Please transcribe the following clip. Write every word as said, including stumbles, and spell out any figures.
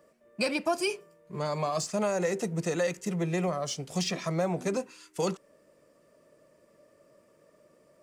جايب لي بوتي؟ ما ما اصل انا لقيتك بتقلقي كتير بالليل عشان تخشي الحمام وكده فقلت